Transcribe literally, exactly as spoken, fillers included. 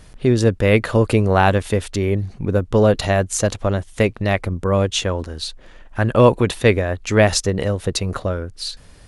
He was a big, hulking lad of fifteen, with a bullet head set upon a thick neck and broad shoulders, an awkward figure dressed in ill-fitting clothes.